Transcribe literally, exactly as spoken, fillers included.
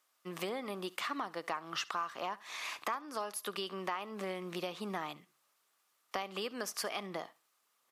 Willen in die Kammer gegangen, sprach er, dann sollst du gegen deinen Willen wieder hinein. Dein Leben ist zu Ende.